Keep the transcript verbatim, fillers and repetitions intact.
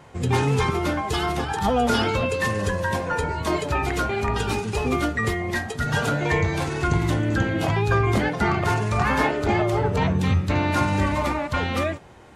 Halo.